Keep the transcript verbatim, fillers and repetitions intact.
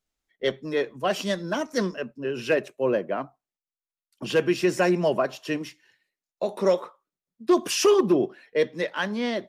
Właśnie na tym rzecz polega, żeby się zajmować czymś o krok do przodu, a nie